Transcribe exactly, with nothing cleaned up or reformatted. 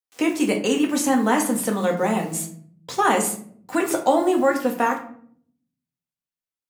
fifty to eighty percent less than similar brands. Plus, Quince only works with fact